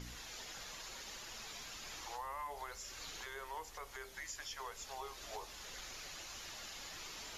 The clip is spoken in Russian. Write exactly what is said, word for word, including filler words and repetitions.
Ваувес, девяносто две тысячи восьмой год.